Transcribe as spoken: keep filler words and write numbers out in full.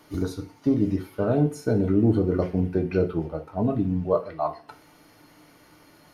le sottili differenze nell'uso della punteggiatura tra una lingua e l'altra.